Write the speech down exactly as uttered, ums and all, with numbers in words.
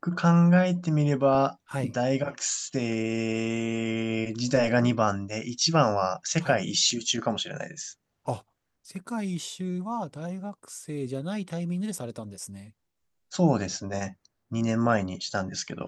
く考えてみれば、はい。大学生時代がにばんで、いちばんは世はい。界一周中かもしれないです。あ、世界一周は大学生じゃないタイミングでされたんですね。そうですね。にねんまえにしたんですけど。